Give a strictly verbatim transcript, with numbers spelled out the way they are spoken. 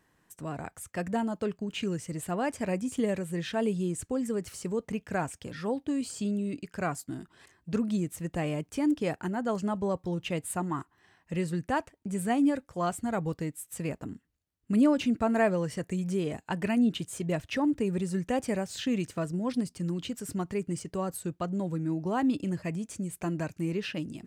Ракс. Когда она только училась рисовать, родители разрешали ей использовать всего три краски – желтую, синюю и красную. Другие цвета и оттенки она должна была получать сама. Результат – дизайнер классно работает с цветом. Мне очень понравилась эта идея – ограничить себя в чем-то и в результате расширить возможности, научиться смотреть на ситуацию под новыми углами и находить нестандартные решения.